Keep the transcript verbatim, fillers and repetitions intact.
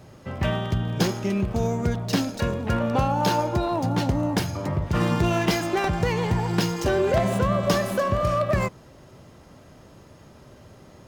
Looking forward to tomorrow, but it's not there to miss someone so